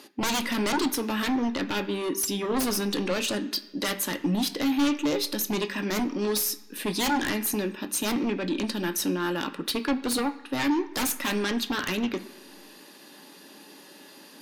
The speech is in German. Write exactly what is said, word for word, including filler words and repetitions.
Medikamente zur Behandlung der Babesiose sind in Deutschland derzeit nicht erhältlich. Das Medikament muss für jeden einzelnen Patienten über die internationale Apotheke besorgt werden. Das kann manchmal einige